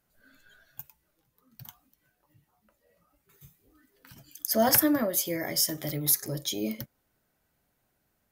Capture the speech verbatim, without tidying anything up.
So last time I was here, I said that it was glitchy.